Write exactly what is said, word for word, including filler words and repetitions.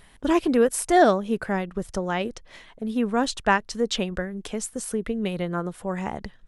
"But I can do it still," he cried with delight, and he rushed back to the chamber and kissed the sleeping maiden on the forehead.